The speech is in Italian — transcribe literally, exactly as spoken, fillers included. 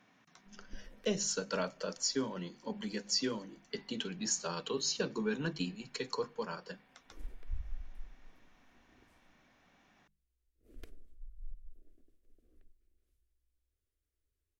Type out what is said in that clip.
Essa tratta azioni, obbligazioni e titoli di Stato sia governativi che corporate.